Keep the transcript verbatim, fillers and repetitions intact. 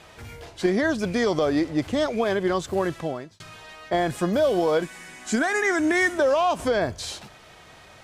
See, here's the deal, though. You, you can't win if you don't score any points. And for Millwood, see, they didn't even need their offense.